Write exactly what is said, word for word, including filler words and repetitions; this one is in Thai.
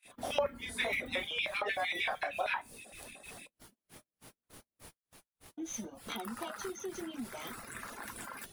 โคตรพิเศษอย่างนี้ทำยังไงเนี่ยแต่เมื่อไหร่단수 반사 출시 중입니다.